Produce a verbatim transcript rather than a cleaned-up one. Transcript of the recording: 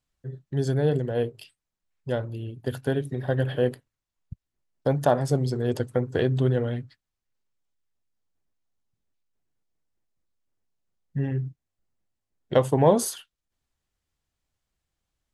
الميزانية اللي معاك يعني تختلف من حاجة لحاجة. فأنت على حسب ميزانيتك، فأنت إيه الدنيا معاك؟ مم. لو في مصر